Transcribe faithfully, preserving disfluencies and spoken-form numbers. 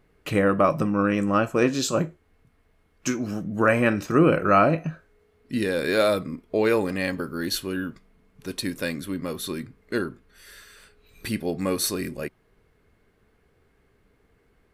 care about the marine life. They just like d- ran through it, right? Yeah, yeah. Oil and ambergris were the two things we mostly, or people mostly like